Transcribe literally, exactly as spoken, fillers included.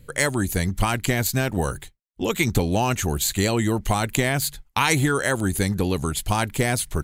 Everything Podcast Network. Looking to launch or scale your podcast? I Hear Everything delivers podcast